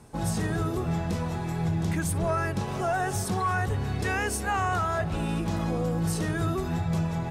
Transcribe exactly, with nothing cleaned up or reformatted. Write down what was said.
Two, cause one plus one does not equal two.